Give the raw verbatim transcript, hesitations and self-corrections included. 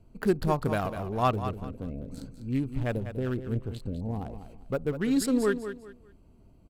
You could talk about a lot of different things. You've had a very interesting life. But the reason we're